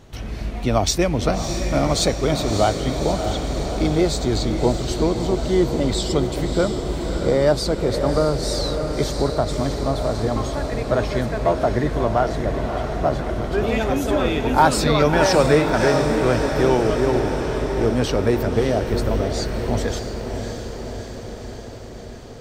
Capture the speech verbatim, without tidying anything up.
Que nós temos, né? É uma sequência de vários encontros, e nestes encontros todos o que vem se solidificando é essa questão das exportações que nós fazemos para a China, pauta agrícola basicamente. basicamente. Em relação a ele? Ah, sim, eu mencionei também, eu, eu, eu mencionei também a questão das concessões.